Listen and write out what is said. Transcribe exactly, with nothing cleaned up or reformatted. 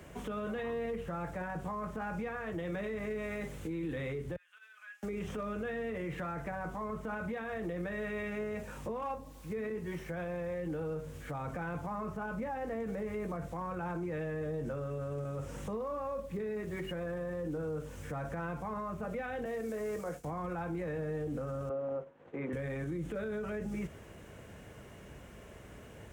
Sonné, chacun prend sa bien-aimée. Il est deux heures et demie sonné, chacun prend sa bien-aimée. Au pied du chêne, chacun prend sa bien-aimée. Moi je prends la mienne. Au pied du chêne, chacun prend sa bien-aimée. Moi je prends la mienne. Il est huit heures et demie.